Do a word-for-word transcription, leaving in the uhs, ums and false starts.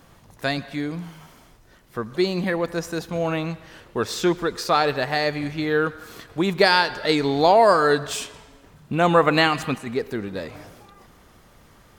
Thank you for being here with us this morning. We're super excited to have you here. We've got a large number of announcements to get through today.